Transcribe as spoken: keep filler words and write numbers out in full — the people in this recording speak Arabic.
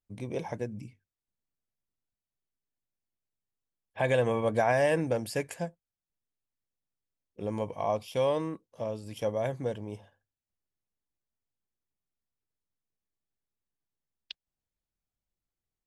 بتجيب ايه الحاجات دي؟ حاجة لما ببقى جعان بمسكها، ولما ببقى عطشان قصدي شبعان برميها.